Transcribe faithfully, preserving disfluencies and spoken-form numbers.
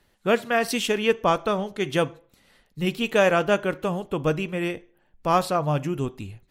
غرض میں ایسی شریعت پاتا ہوں کہ جب نیکی کا ارادہ کرتا ہوں تو بدی میرے پاس آ موجود ہوتی ہے،